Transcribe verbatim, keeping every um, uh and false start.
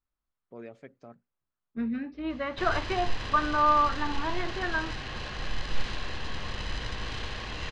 podía afectar. Ujú, sí, de hecho, es que cuando las mujeres entrenan,